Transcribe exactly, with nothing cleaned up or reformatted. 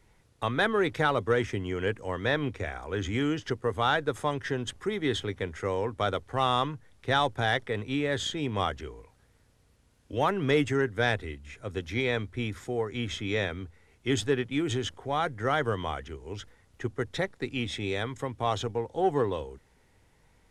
A memory calibration unit, or MEMCAL, is used to provide the functions previously controlled by the PROM, CALPAC, and E S C module. One major advantage of the G M P four E C M is that it uses quad driver modules to protect the E C M from possible overload.